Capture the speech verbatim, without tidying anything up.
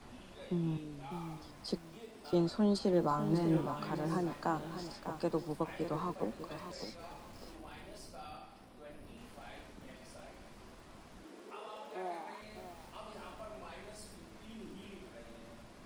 음. 집긴 손실을 막는 역할을 하니까 어깨도 무겁기도 하고 그래서